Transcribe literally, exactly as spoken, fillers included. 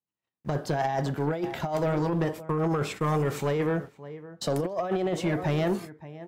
but uh, adds great color, a little bit firmer, stronger flavor. So a little onion into your pan.